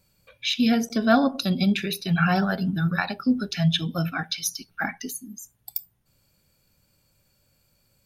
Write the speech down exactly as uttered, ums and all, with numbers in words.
She has developed an interest in highlighting the radical potential of artistic practices.